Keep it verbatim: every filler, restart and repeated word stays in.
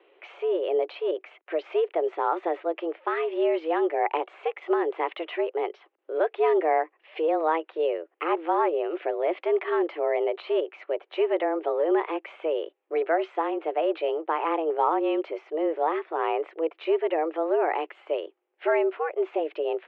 C in the cheeks perceive themselves as looking five years younger at six months after treatment. Look younger, feel like you. Add volume for lift and contour in the cheeks with Juvederm Voluma X C. Reverse signs of aging by adding volume to smooth laugh lines with Juvederm Volure X C. For important safety information,